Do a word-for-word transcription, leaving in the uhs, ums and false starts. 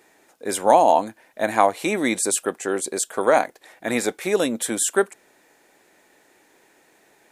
is wrong and how he reads the Scriptures is correct. And he's appealing to Scripture.